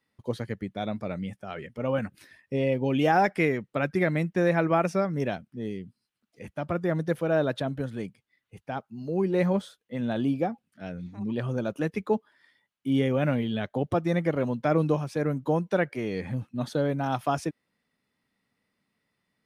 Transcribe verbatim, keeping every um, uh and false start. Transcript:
cosas que pitaran para mí estaba bien. Pero bueno, eh, goleada que prácticamente deja al Barça, mira, eh, está prácticamente fuera de la Champions League. Está muy lejos en la Liga, muy lejos del Atlético. Y eh, bueno, y la Copa tiene que remontar un dos a cero en contra, que no se ve nada fácil.